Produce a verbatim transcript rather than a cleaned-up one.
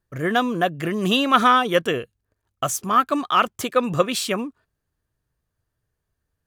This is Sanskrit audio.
ऋणं न गृह्णीमः यत् अस्माकम् आर्थिकं भविष्यं